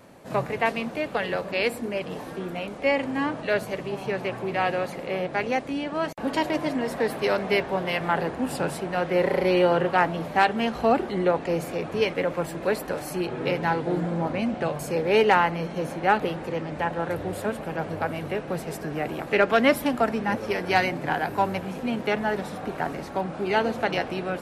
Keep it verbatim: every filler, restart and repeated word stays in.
Concretamente con lo que es medicina interna, los servicios de cuidados eh, paliativos. Muchas veces no es cuestión de poner más recursos, sino de reorganizar mejor lo que se tiene. Pero por supuesto, si en algún momento se ve la necesidad de incrementar los recursos, pues lógicamente pues estudiaría. Pero ponerse en coordinación ya de entrada con medicina interna de los hospitales, con cuidados paliativos.